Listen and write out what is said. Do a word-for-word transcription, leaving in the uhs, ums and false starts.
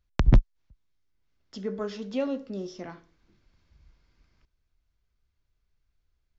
тебе больше делать нехера